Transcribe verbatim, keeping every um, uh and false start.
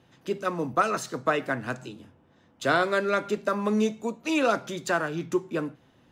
kita membalas kebaikan hatinya. Janganlah kita mengikuti lagi cara hidup yang